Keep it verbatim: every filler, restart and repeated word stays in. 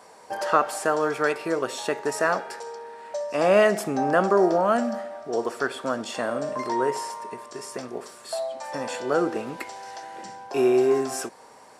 The top sellers right here, let's check this out. And number one, well, the first one shown in the list, if this thing will finish loading, is